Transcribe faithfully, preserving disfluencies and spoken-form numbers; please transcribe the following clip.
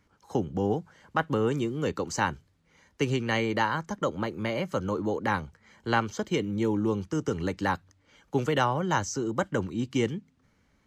khủng bố, bắt bớ những người cộng sản. Tình hình này đã tác động mạnh mẽ vào nội bộ Đảng, làm xuất hiện nhiều luồng tư tưởng lệch lạc, cùng với đó là sự bất đồng ý kiến.